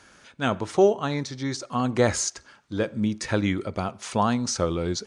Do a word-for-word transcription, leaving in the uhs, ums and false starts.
Now, before I introduce our guest, let me tell you about Flying Solos